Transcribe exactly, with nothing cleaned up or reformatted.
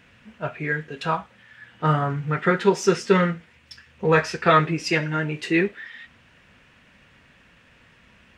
up here at the top. Um, my Pro Tools system, the Lexicon P C M ninety-two.